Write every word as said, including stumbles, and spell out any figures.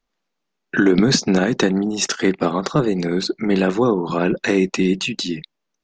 Le Mesna est administré par intraveineuse mais la voie orale a été étudiée.